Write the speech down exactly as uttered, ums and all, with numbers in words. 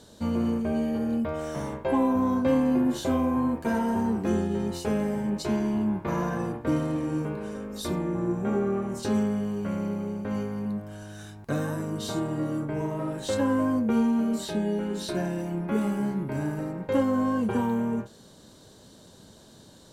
我领受甘霖献清白并赎尽，但是我生命是谁愿能得有